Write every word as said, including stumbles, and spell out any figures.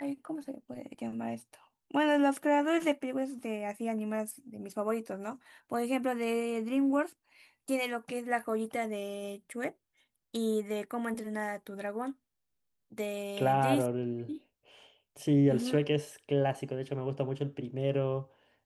Ay, ¿cómo se le puede llamar esto? Bueno, los creadores de películas de así animadas de mis favoritos, ¿no? Por ejemplo, de DreamWorks tiene lo que es La joyita de Chue y de Cómo entrenar a tu dragón. De Claro, el- Disney. sí, el Ujú. Shrek es clásico, de hecho me gusta mucho el primero.